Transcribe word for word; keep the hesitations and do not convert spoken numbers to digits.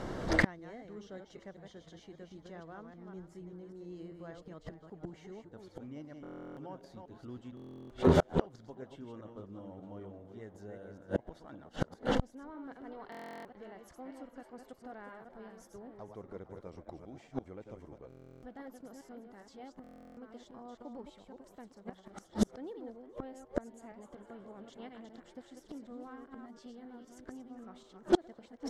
Kania, dużo ciekawych rzeczy się dowiedziałam, między innymi właśnie o tym Kubusiu. Te wspomnienia emocji tych ludzi, to wzbogaciło na pewno moją wiedzę o powstaniu. Poznałam panią Ewę Bielecką, córkę konstruktora pojazdu. Autorkę reportażu Kubuś, Wioletta Wróbel. Opowiadając mi o swoim tacie, my też o Kubusiu, o powstańcu warszawskim. To nie był pojazd pancerny tylko i wyłącznie, ale to przede wszystkim była nadzieja na odzyskanie wolności. Dlatego się na tym